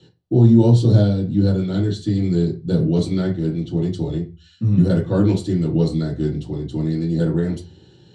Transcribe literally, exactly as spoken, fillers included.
Well, you also had you had a Niners team that that wasn't that good in twenty twenty. Mm-hmm. You had a Cardinals team that wasn't that good in twenty twenty, and then you had a Rams